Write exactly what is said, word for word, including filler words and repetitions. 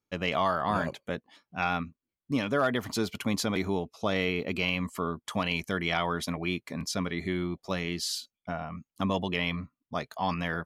they are aren't. No. But, um, you know, there are differences between somebody who will play a game for twenty, thirty hours in a week and somebody who plays um, a mobile game like on their